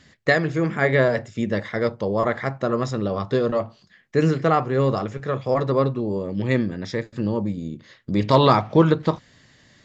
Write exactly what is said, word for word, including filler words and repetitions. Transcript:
تعمل فيهم حاجة تفيدك، حاجة تطورك، حتى لو مثلا لو هتقرا، تنزل تلعب رياضة. على فكرة الحوار ده برضو مهم، انا شايف ان هو بي... بيطلع كل الطاقة